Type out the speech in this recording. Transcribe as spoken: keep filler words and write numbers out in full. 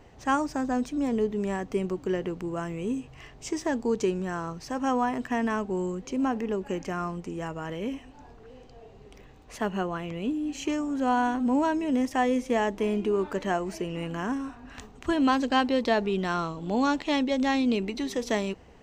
Sao sao sao chim nhà nuôi tụi nhà tiền bốc cái đồ bùa vậy, xí xa cô chị nhau, sao phải quay khăn nào cô, chỉ mà biết lâu cái trong thì ya bà đấy. Sao phải quay rồi, siêu ra, mỗi ngày mình sai sai tiền đồ cái thảo sinh rồi ngã, phải mà cái biểu giá bị nào, mỗi ngày khi anh biết giá này bị tu sát sai.